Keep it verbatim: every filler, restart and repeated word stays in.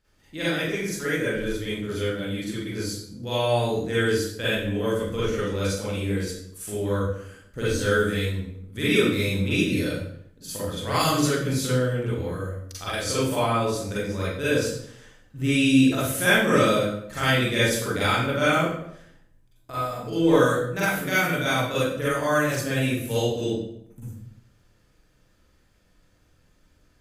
Yeah, I think it's great that it is being preserved on YouTube because while there's been more of a push over the last twenty years for preserving video game media, as far as ROMs are concerned or I S O files and things like this, the ephemera kind of gets forgotten about, uh, or not forgotten about, but there aren't as many vocal